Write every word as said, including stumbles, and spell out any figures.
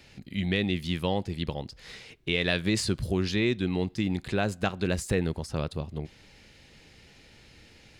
humaine et vivante et vibrante. Et elle avait ce projet de monter une classe d'art de la scène au conservatoire. Donc,